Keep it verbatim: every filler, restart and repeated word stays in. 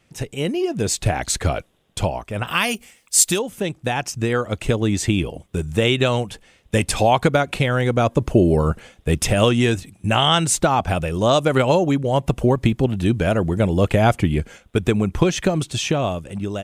to any of this tax cut talk. And I still think that's their Achilles heel, that they don't, they talk about caring about the poor. They tell you nonstop how they love every, oh, we want the poor people to do better. We're going to look after you. But then when push comes to shove and you let